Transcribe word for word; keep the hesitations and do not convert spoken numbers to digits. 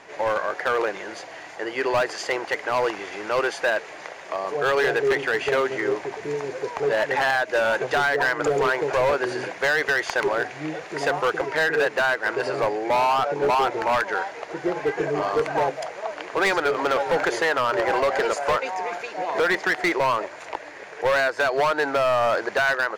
or, or Carolinians, and they utilize the same technologies. You notice that um, earlier the picture I showed you that had the diagram of the Flying Proa. This is very, very similar, except for compared to that diagram, this is a lot, lot larger. Um, one thing I'm going to focus in on, you're going to look in the front, thirty-three feet long, whereas that one in the, in the diagram is